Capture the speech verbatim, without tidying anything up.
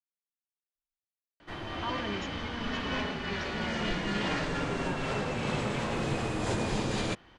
Haurren eskubideen